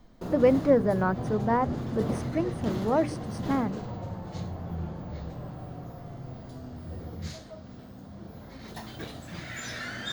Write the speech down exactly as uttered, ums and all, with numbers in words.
The winters are not so bad, but the springs are worse to stand.